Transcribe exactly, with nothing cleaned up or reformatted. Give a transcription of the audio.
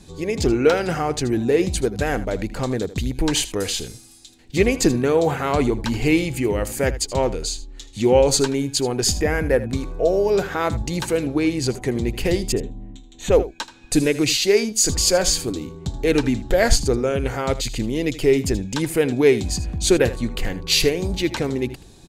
You need to learn how to relate with them by becoming a people's person. You need to know how your behavior affects others. You also need to understand that we all have different ways of communicating. So, to negotiate successfully, it'll be best to learn how to communicate in different ways so that you can change your communication.